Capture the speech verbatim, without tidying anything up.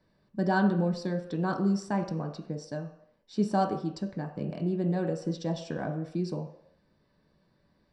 Madame de Morcerf did not lose sight of Monte Cristo. She saw that he took nothing, and even noticed his gesture of refusal.